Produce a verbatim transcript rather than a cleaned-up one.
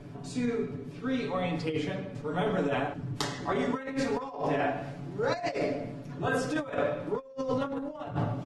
Two, three orientation. Remember that. Are you ready to roll, Dad? Ready. Let's do it. Rule number one.